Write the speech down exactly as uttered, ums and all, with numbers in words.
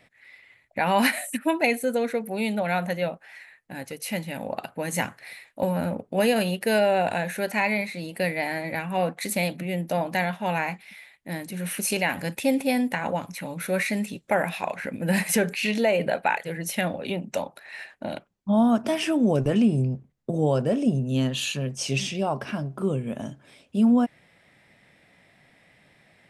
然后我每次都说不运动，然后他就，呃，就劝劝我，我讲，我我有一个呃，说他认识一个人，然后之前也不运动，但是后来，嗯，就是夫妻两个天天打网球，说身体倍儿好什么的，就之类的吧，就是劝我运动，嗯哦，但是我的理我的理念是，其实要看个人，因为